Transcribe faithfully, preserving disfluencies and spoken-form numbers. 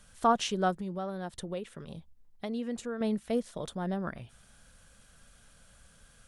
thought she loved me well enough to wait for me, and even to remain faithful to my memory.